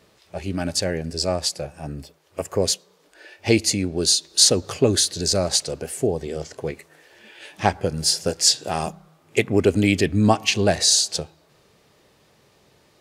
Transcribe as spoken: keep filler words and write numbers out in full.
a humanitarian disaster. And of course, Haiti was so close to disaster before the earthquake happened that uh, it would have needed much less to